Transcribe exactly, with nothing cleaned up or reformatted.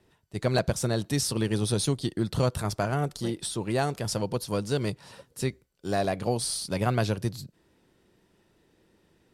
t'es comme la personnalité sur les réseaux sociaux qui est ultra transparente, qui oui. est souriante. Quand ça va pas, tu vas le dire, mais tu sais, la, la grosse, la grande majorité du